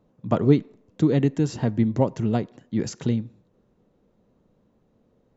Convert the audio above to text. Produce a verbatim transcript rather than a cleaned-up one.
But wait, two editors have been brought to light, you exclaim.